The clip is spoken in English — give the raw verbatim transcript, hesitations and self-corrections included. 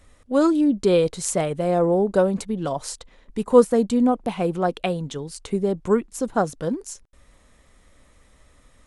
Will you dare to say they are all going to be lost because they do not behave like angels to their brutes of husbands?